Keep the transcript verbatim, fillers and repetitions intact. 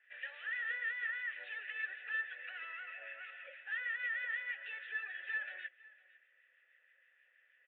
No, I can't be responsible if I get you in trouble.